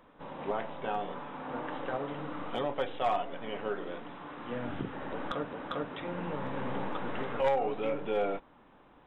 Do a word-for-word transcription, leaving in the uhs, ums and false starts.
Black Stallion. Black Stallion? I don't know if I saw it. I think I heard of it. Yeah. A car cartoon? Or cartoon oh, the... the